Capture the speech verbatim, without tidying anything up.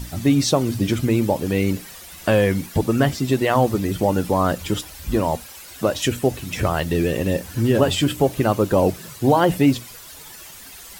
these songs, they just mean what they mean. Um, but the message of the album is one of like, just, you know, let's just fucking try and do it, innit? Yeah. Let's just fucking have a go. Life is